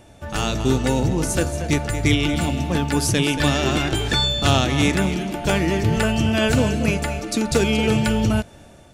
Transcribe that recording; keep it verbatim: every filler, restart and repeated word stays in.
ആകുമോ സത്യത്തിൽ നമ്മൾ മുസൽമാൻ? ആയിരം കള്ളങ്ങൾ ഒന്നിച്ചു ചൊല്ലുന്ന